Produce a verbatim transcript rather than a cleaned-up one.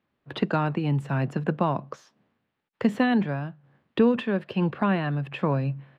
to guard the insides of the box. Cassandra, daughter of King Priam of Troy,